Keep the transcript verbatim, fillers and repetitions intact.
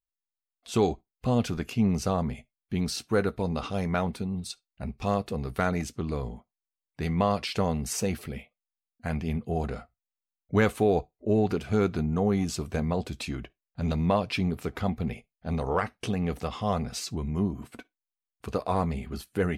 So part of the king's army, being spread upon the high mountains, and part on the valleys below, they marched on safely and in order. Wherefore all that heard the noise of their multitude, and the marching of the company, and the rattling of the harness, were moved, for the army was very